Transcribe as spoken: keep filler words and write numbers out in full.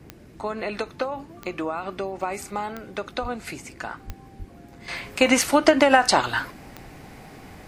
con el doctor Eduardo Weissman, doctor en física. Que disfruten de la charla.